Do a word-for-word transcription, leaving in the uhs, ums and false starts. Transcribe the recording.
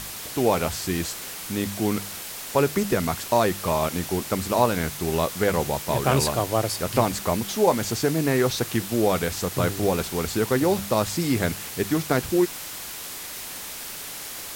tuoda siis niin kuin paljon pitemmäksi aikaa niin kuin tämmöisellä alennetulla verovapaudella. Ja Tanskaan varsinkin. Ja Tanskaan, mutta Suomessa se menee jossakin vuodessa tai mm. puolessa vuodessa, joka johtaa siihen, että just näitä hui-